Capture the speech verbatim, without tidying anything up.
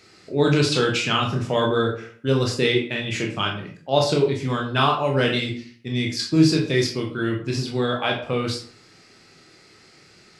or just search Jonathan Farber Real Estate and you should find me. Also, if you are not already in the exclusive Facebook group, this is where I post